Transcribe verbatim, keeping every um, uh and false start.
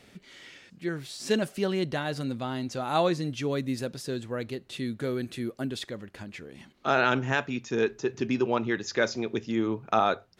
Your cinephilia dies on the vine, so I always enjoy these episodes where I get to go into undiscovered country. I'm happy to to, to be the one here discussing it with you. Uh,